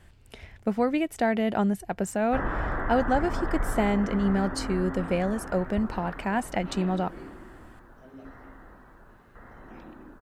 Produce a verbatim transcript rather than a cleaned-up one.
Before we get started on this episode, I would love if you could send an email to the veil is open podcast at gmail dot com.